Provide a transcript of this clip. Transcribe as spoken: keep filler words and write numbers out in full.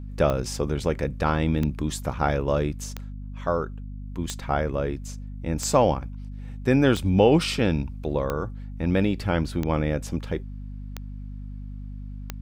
does. So there's like a diamond, boost the highlights, heart, boost highlights, and so on. Then there's motion blur, and many times we want to add some type